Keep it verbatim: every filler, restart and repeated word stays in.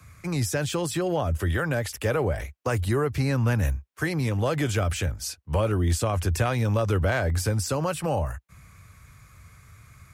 Essentials you'll want for your next getaway, like European linen, premium luggage options, buttery soft Italian leather bags, and so much more.